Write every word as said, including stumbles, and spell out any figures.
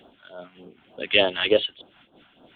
Um, again, I guess it's